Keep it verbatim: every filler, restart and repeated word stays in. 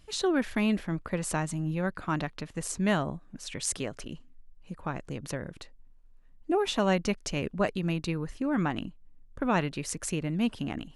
I shall refrain from criticizing your conduct of this mill, Mister Skeelty, he quietly observed. Nor shall I dictate what you may do with your money, provided you succeed in making any.